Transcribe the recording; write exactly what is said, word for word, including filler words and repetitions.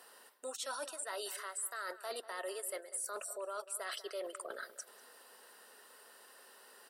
مورچه‌ها که ضعیف هستند ولی برای زمستان خوراک ذخیره می‌کنند.